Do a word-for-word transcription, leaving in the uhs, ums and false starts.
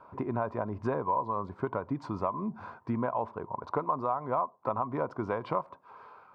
die Inhalte ja nicht selber, sondern sie führt halt die zusammen, die mehr Aufregung haben. Jetzt könnte man sagen, ja, dann haben wir als Gesellschaft